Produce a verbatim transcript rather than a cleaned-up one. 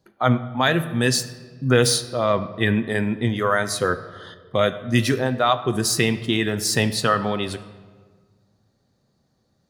I might have missed this um, in, in, in your answer, but did you end up with the same cadence, same ceremonies?